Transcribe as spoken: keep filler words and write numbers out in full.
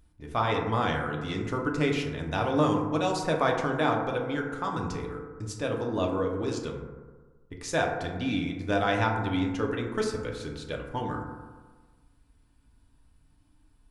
If I admire the interpretation and that alone, what else have I turned out but a mere commentator instead of a lover of wisdom? Except, indeed, that I happen to be interpreting Chrysippus instead of Homer.